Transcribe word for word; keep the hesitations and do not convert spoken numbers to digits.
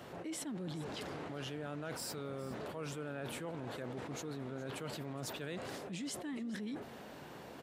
et symbolique. Moi j'ai eu un axe euh, proche de la nature, donc il y a beaucoup de choses au niveau de la nature qui vont m'inspirer. Justin Emery.